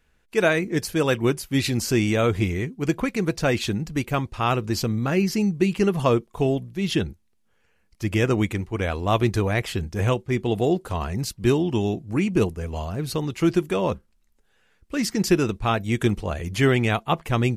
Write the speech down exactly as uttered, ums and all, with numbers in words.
G'day, it's Phil Edwards, Vision C E O here, with a quick invitation to become part of this amazing beacon of hope called Vision. Together we can put our love into action to help people of all kinds build or rebuild their lives on the truth of God. Please consider the part you can play during our upcoming